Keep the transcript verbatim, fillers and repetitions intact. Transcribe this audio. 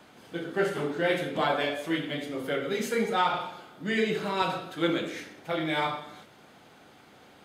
little crystal created by that three-dimensional film. These things are really hard to image. I'll tell you now,